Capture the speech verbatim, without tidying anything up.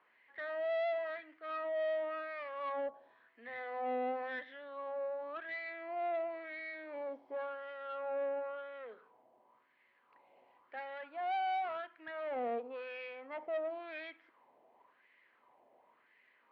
Та як мені не ходить